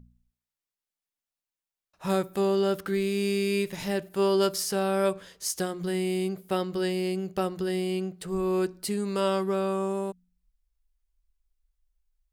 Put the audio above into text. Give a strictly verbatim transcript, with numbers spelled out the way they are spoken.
Heart full of grief, head full of sorrow, stumbling, fumbling, bumbling toward tomorrow.